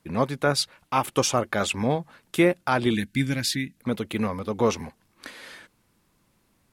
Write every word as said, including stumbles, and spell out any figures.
κοινότητας, αυτοσαρκασμό και αλληλεπίδραση με το κοινό, με τον κόσμο.